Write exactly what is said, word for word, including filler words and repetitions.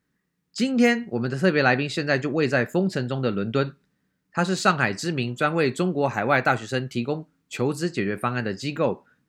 今天我们的特别来宾现在就位在封城中的伦敦，他是上海知名专为中国海外大学生提供求职解决方案的机构